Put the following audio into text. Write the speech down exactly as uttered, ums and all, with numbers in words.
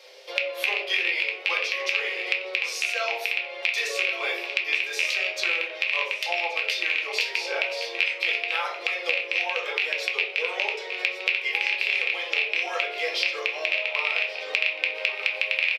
Forgetting what you dream. Self-discipline is the center of all material success. You cannot win the war against the world if you can't win the war against your own mind.